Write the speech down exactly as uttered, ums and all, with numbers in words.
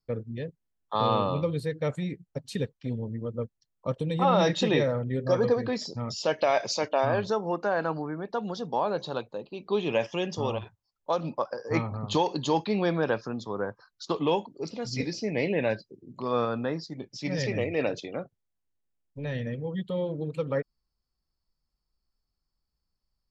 करती है, तो हाँ मतलब जैसे काफी अच्छी लगती है मूवी मतलब। और तुमने ये मूवी हाँ देखी है एक्चुअली क्या, कभी लियोनार्डो कभी की? कोई हाँ सटायर हाँ जब होता है ना मूवी में, तब मुझे बहुत अच्छा लगता है कि कुछ रेफरेंस हो रहा हाँ है। और हाँ एक हाँ। जो जोकिंग वे में रेफरेंस हो रहा है, तो लोग इतना ये सीरियसली नहीं लेना, नहीं नहीं सीरियसली नहीं नहीं लेना चाहिए ना। नहीं नहीं, मूवी तो वो मतलब